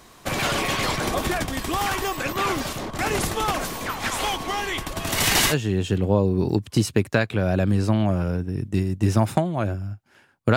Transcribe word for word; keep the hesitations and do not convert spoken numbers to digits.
J'ai, j'ai le droit au, au petit spectacle à la maison euh, des, des, des enfants. Euh,